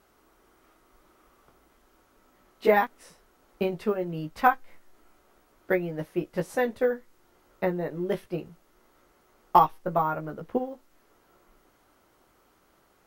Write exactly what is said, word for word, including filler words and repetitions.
Jacks into a knee tuck, bringing the feet to center, and then lifting off the bottom of the pool.